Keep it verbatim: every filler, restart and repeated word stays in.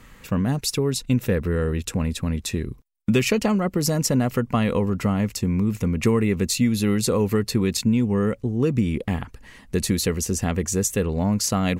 from app stores in February twenty twenty-two. The shutdown represents an effort by Overdrive to move the majority of its users over to its newer Libby app. The two services have existed alongside